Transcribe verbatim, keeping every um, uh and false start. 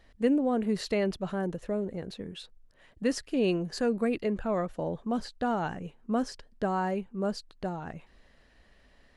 Then the one who stands behind the throne answers, "This king, so great and powerful, must die, must die, must die."